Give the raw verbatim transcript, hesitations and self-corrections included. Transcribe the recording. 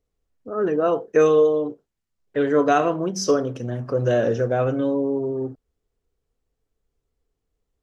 Ah, legal. Eu, eu jogava muito Sonic, né? Quando eu jogava no